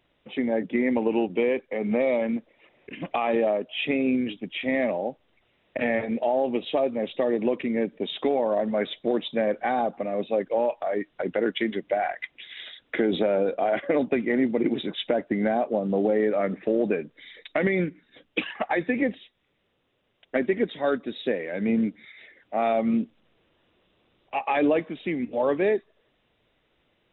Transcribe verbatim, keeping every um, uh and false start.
watching that game a little bit, and then I uh, changed the channel, and all of a sudden I started looking at the score on my Sportsnet app, and I was like, oh, I, I better change it back, because uh, I don't think anybody was expecting that one the way it unfolded. I mean, I think it's I think it's hard to say. I mean, um, I, I like to see more of it.